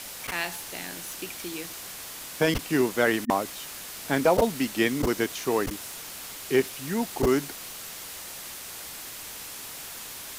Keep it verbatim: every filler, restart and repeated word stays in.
cast and speak to you. Thank you very much. And I will begin with a choice. If you could